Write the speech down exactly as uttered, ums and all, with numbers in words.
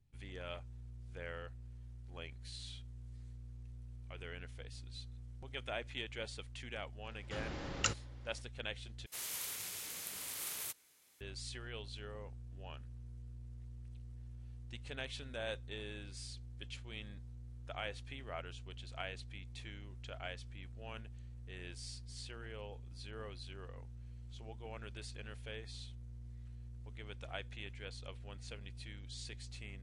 via their links or their interfaces. We'll give the I P address of two dot one again. That's the connection to is serial zero one. The connection that is between the I S P routers, which is I S P two to I S P one, is serial zero zero. So we'll go under this interface. We'll give it the I P address of one seventy-two dot sixteen